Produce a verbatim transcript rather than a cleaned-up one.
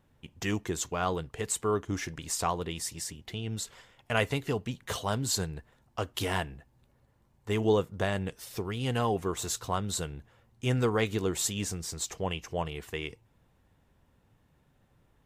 Duke as well, and Pittsburgh, who should be solid A C C teams. And I think they'll beat Clemson again. They will have been three and oh versus Clemson in the regular season since twenty twenty if they